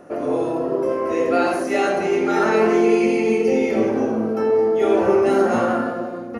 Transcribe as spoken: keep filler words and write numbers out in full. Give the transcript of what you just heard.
Gracias a ti, María.